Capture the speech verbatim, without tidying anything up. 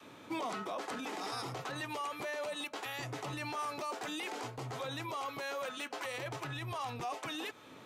Manga flip, Ali mame wali pe, Ali manga flip, Wali mame wali pe, Ali manga flip.